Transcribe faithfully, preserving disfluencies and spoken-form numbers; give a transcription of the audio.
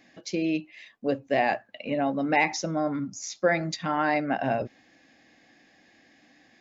with that, you know, the maximum springtime of